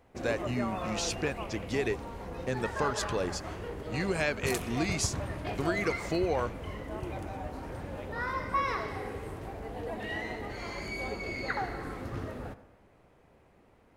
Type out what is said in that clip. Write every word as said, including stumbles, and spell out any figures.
that you, you spent to get it in the first place. You have at least three to four